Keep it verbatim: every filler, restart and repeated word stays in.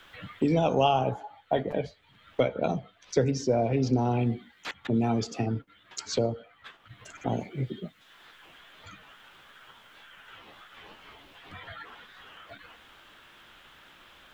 he's not live, I guess. But uh, so he's uh, he's nine, and now he's ten. So, all right, here we go.